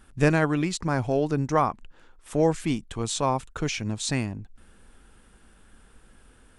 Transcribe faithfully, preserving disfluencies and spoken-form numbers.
Then I released my hold and dropped, four feet to a soft cushion of sand.